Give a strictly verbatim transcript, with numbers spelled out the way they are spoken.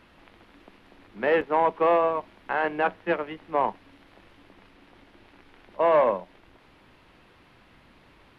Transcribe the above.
mais encore un asservissement. Or,